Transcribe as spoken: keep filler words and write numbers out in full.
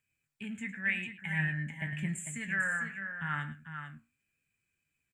integrate and, and consider um, um,